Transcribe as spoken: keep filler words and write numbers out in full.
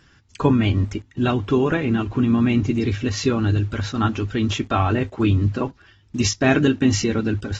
Commenti. L'autore, in alcuni momenti di riflessione del personaggio principale, Quinto, disperde il pensiero del personaggio